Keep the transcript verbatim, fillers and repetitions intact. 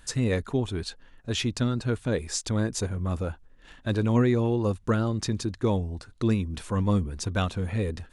Tear caught it as she turned her face to answer her mother, and an aureole of brown-tinted gold gleamed for a moment about her head.